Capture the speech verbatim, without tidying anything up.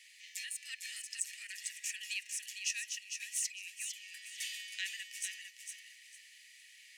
This podcast is a product of Trinity Episcopal Church in Queens, New York. I'm in a